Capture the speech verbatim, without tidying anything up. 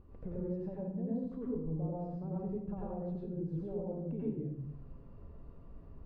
Perez had no scruple about smiting tyrants with the sword of Gideon.